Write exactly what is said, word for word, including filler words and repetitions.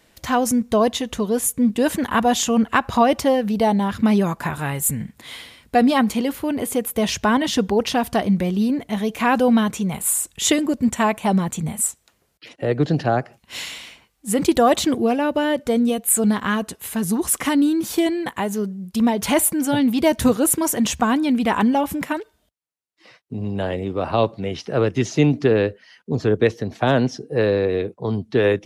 Tausend deutsche Touristen dürfen aber schon ab heute wieder nach Mallorca reisen. Bei mir am Telefon ist jetzt der spanische Botschafter in Berlin, Ricardo Martinez. Schönen guten Tag, Herr Martinez. Äh, guten Tag. Sind die deutschen Urlauber denn jetzt so eine Art Versuchskaninchen, also die mal testen sollen, wie der Tourismus in Spanien wieder anlaufen kann? Nein, überhaupt nicht. Aber die sind äh, unsere besten Fans äh, und äh,